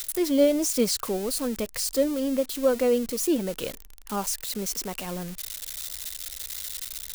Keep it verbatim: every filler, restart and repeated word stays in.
"Does Learner's discourse on Dexter mean that you are going to see him again?" asked Missus McAllen.